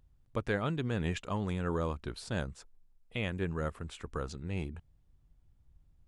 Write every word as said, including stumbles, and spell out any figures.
but they're undiminished only in a relative sense and in reference to present need.